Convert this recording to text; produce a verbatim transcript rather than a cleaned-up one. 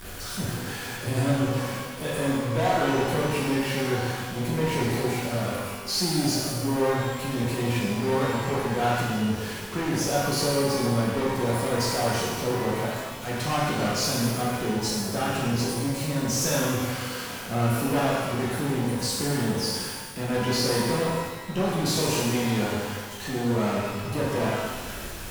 And, and that way the coach can make sure, you can make sure the coach uh, sees your communication, your important document. Previous episodes in my book, The Athletic Scholarship Playbook, I, I talked about sending updates and documents that you can send uh, throughout the recruiting experience. And I just say, don't, don't use social media to uh, get that